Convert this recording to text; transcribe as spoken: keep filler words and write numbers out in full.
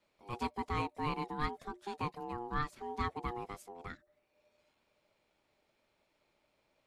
레제프 타이프 에르도안 터키 대통령과 상담회담을 갖습니다.